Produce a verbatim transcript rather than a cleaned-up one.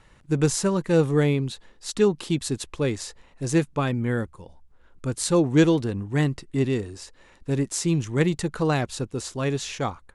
The Basilica of Reims still keeps its place as if by miracle, but so riddled and rent it is that it seems ready to collapse at the slightest shock.